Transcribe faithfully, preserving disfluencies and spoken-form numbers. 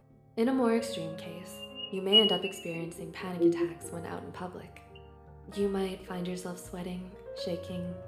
In a more extreme case, you may end up experiencing panic attacks when out in public. You might find yourself sweating, shaking,